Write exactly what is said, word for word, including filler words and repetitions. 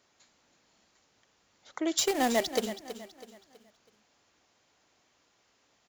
включи номер три